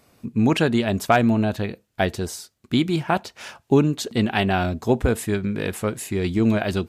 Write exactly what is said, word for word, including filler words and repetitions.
Mutter, die ein zwei Monate altes Baby hat und in einer Gruppe für, für, für junge, also